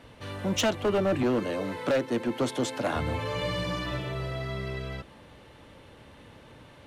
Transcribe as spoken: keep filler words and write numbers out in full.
Un certo Don Orione, un prete piuttosto strano.